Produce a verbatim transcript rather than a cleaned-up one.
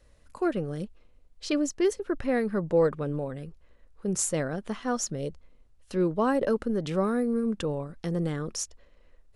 Accordingly, she was busy preparing her board one morning when Sarah, the housemaid, threw wide open the drawing-room door and announced,